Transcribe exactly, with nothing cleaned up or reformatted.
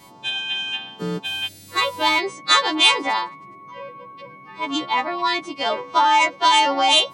Hi friends, I'm Amanda. Have you ever wanted to go far, far away?